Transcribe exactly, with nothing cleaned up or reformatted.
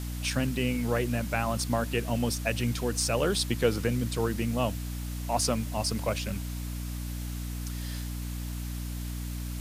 trending right in that balanced market, almost edging towards sellers because of inventory being low? Awesome, awesome question.